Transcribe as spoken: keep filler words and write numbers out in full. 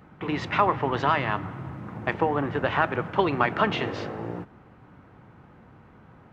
As powerful as I am, I've fallen into the habit of pulling my punches.